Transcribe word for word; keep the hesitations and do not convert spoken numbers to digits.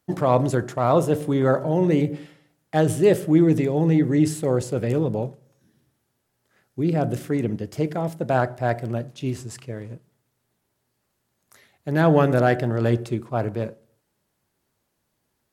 problems or trials if we are only, as if we were the only resource available. We have the freedom to take off the backpack and let Jesus carry it. And now one that I can relate to quite a bit.